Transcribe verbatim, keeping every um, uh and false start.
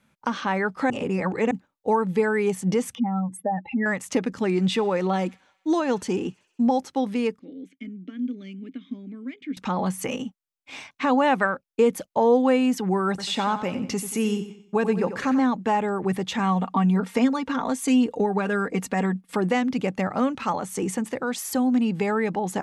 a higher credit or various discounts that parents typically enjoy, like loyalty, multiple vehicles, and bundling with a home or renter's policy. However, it's always worth shopping to see whether you'll come out better with a child on your family policy or whether it's better for them to get their own policy, since there are so many variables at